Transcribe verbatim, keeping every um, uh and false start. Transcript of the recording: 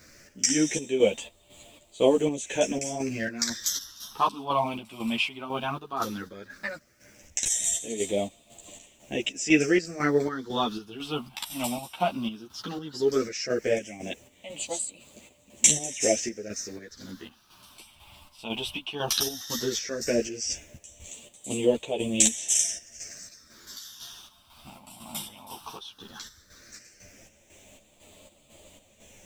You can do it. So all we're doing is cutting along here now. Probably what I'll end up doing. Make sure you get all the way down to the bottom there, bud. There you go. Now you can see the reason why we're wearing gloves is there's a, you know, when we're cutting these, it's going to leave a little bit of a sharp edge on it. And it's rusty. Yeah, it's rusty, but that's the way it's going to be. So just be careful with those sharp edges when you are cutting these. I'm bring it a little closer to you.